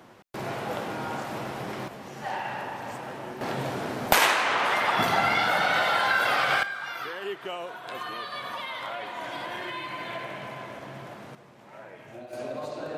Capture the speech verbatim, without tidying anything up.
There you go. That's good. Nice.